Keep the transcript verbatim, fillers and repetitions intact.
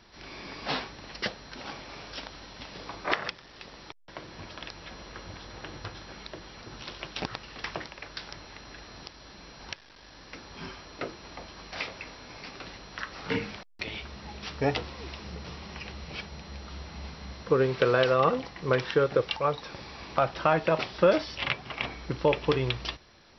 Okay. Putting the leather on, make sure the front are tied up first before putting